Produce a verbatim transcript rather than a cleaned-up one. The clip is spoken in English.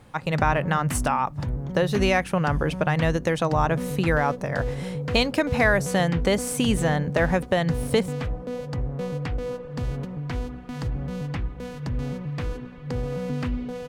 talking about it nonstop. Those are the actual numbers, but I know that there's a lot of fear out there. In comparison, this season, there have been fifty